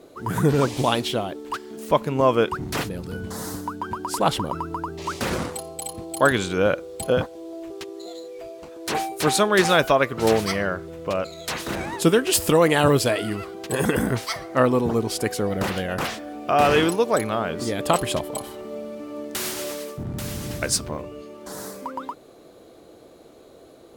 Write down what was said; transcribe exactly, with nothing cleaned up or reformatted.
Blind shot. Fucking love it. Nailed it. Slash him up. Or I could just do that. Uh. For some reason, I thought I could roll in the air, but... So they're just throwing arrows at you. Or little, little sticks or whatever they are. Uh, they would look like knives. Yeah, top yourself off. I suppose.